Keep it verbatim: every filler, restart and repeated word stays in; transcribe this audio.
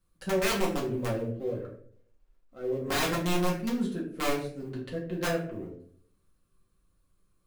telegraphy to my employer. I would rather be refused at first than detected afterward.